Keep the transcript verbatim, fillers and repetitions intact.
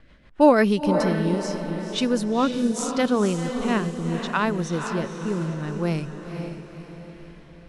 For, he continues, she was walking steadily in the path in which I was as yet feeling my way.